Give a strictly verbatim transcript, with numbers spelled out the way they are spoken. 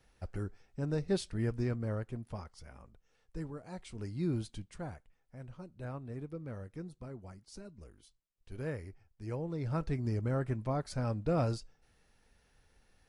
chapter in the history of the American foxhound. They were actually used to track and hunt down Native Americans by white settlers. Today, the only hunting the American foxhound does